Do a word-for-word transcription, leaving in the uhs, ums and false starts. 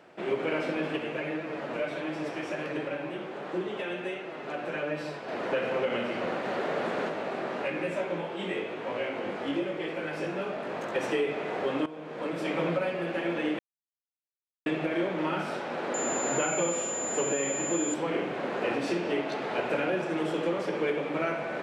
y operaciones militares, operaciones especiales de branding, únicamente a través del programático. Empresa como I B E, por ejemplo, I B E lo que están haciendo es que cuando, cuando se compra inventario de I B E, inventario más datos sobre el tipo de usuario. Es decir, que a través de nosotros se puede comprar